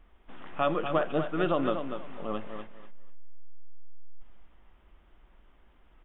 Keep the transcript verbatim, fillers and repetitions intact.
How much How wetness much there is on them? Really?